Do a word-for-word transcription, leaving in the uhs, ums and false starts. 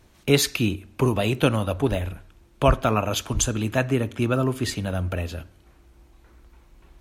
És qui, proveït o no de poder, porta la responsabilitat directiva de l'oficina d'empresa.